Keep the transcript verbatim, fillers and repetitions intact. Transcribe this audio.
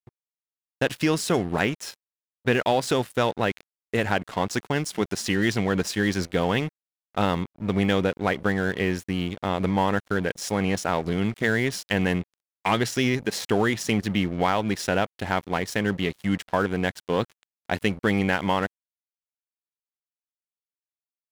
that feels so right, but it also felt like it had consequence with the series and where the series is going. Um, we know that Lightbringer is the uh, the moniker that Selenius Al Luhn carries, and then obviously the story seems to be wildly set up to have Lysander be a huge part of the next book. I think bringing that moniker